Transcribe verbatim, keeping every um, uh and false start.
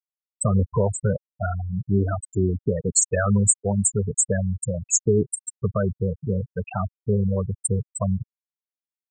from the profit. Um, we have to get external sponsors, external states to provide the, the, the capital in order to fund